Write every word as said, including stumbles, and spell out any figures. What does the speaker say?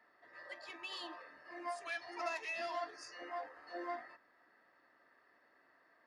What you mean? Swim to the hills.